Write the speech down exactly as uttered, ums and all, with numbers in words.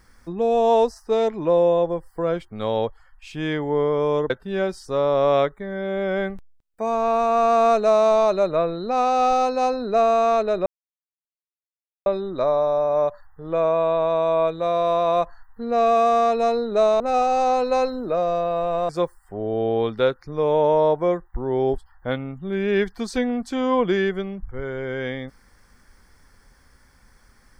lost her love fresh, no, she will yes again. Fa la la la la la la la la la la la la la la la la la. Is a fool that lover proves, and live to sing to live in pain.